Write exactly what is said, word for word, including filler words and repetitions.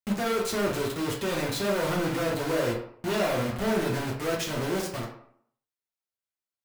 Confederate soldiers who were standing several hundred yards away yelled and pointed in the direction of the whisper.